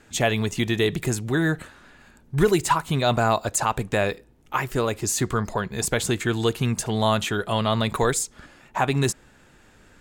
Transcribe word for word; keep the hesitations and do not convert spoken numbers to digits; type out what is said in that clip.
chatting with you today because we're really talking about a topic that I feel like is super important, especially if you're looking to launch your own online course. Having this